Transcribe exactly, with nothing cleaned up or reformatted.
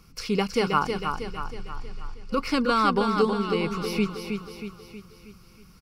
trilatéral. Le Kremlin abandonne les poursuites.